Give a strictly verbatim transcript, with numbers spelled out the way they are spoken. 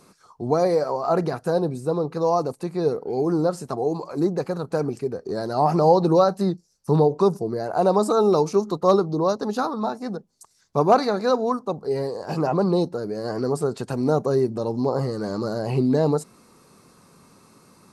وارجع تاني بالزمن كده واقعد افتكر واقول لنفسي طب اقوم ليه الدكاتره بتعمل كده؟ يعني هو احنا هو دلوقتي في موقفهم، يعني انا مثلا لو شفت طالب دلوقتي مش هعمل معاه كده. فبرجع كده بقول طب يعني احنا عملنا ايه؟ طيب يعني احنا مثلا شتمناه؟ طيب ضربناه؟ هنا ما هناه مثلا؟